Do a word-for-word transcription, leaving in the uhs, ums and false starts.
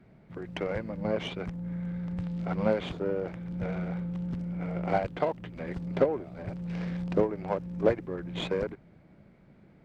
for a time, unless uh, unless uh, uh, uh, I had talked to Nick and told him that, told him what Lady Bird had said.